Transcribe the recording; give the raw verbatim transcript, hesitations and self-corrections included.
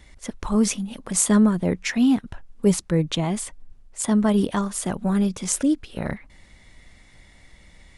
"Supposing it was some other tramp," whispered Jess. "Somebody else that wanted to sleep here."